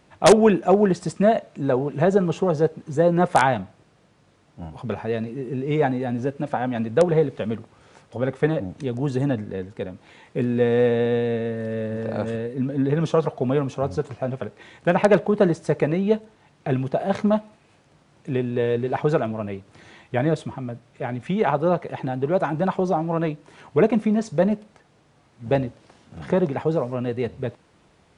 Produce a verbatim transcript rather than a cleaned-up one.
اول اول استثناء لو هذا المشروع ذات ذات نفع عام، واخد بالك يعني ايه يعني يعني ذات نفع عام، يعني الدوله هي اللي بتعمله، واخد بالك فين يجوز هنا الكلام اللي هي المشروعات الحكوميه والمشروعات ذات النفع. ده حاجه الكتل السكنيه المتاخمه للاحوزه العمرانيه. يعني ايه يا استاذ محمد؟ يعني في حضرتك احنا دلوقتي عندنا احوزه عمرانيه، ولكن في ناس بنت بنت خارج الاحوزه العمرانيه ديت،